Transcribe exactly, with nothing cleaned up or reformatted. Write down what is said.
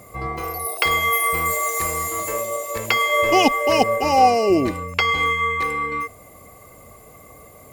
Ho, ho, ho!